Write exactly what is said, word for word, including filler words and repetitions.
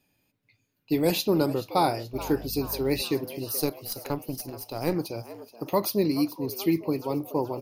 The irrational number pi, which represents the ratio between a circle's circumference and its diameter, approximately equals three point one four one